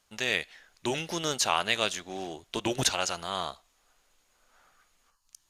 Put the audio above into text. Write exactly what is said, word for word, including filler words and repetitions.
근데 농구는 잘 안 해가지고 너 농구 잘하잖아.